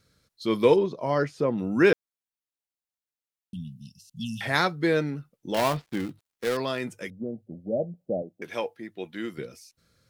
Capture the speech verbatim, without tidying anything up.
So those are some risks. Have been lawsuits, airlines against websites that help people do this.